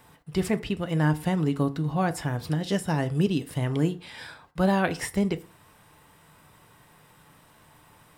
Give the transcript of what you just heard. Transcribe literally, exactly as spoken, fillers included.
different people in our family go through hard times, not just our immediate family, but our extended